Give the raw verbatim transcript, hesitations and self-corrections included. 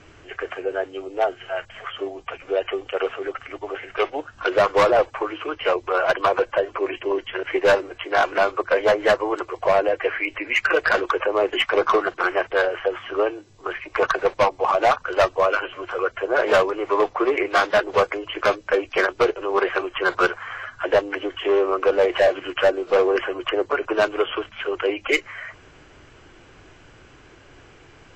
ከተገናኙና ዛትሶ ተግባራቸውን ጨርሰው ለክትልቁ መስልገቡ ከዛ በኋላ ፖሊሶች ያው በአድማ በታኝ ፖሊሶች ፌደራል መኪና ምናምን በቃ ያያበው ነበር ቋላ ከፊት ቢሽከረካሉ ከተማ ቢሽከረካሉ ነበር ተሰብስበን መስኪካ ከገባን በኋላ ከዛ በኋላ ህዝቡ ተበተነ ያው እኔ በበኩሌ እና አንዳንድ ጓደኞች ጋር ጠይቄ ነበር ነው ወሬ ሰምቼ ነበር አንዳንድ ልጆች መንገድ ላይ ታያጆች አሉ ወሬ ሰምቼ ነበር ግን አንድ ለሶስት ሰው ጠይቄ